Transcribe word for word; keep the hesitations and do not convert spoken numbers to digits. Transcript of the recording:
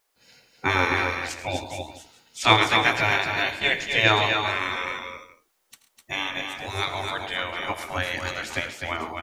uh, schools. So I think that's a, a huge deal, uh, and it's long overdue, and hopefully other states will.